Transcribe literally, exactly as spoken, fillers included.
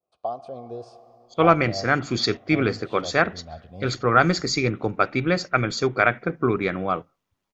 Solament seran susceptibles de concerts els programes que siguin compatibles amb el seu caràcter plurianual.